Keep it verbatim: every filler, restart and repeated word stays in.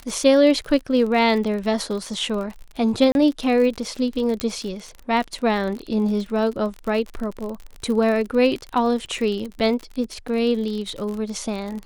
The sailors quickly ran their vessels ashore, and gently carried the sleeping Odysseus, wrapped round in his rug of bright purple, to where a great olive tree bent its grey leaves over the sand.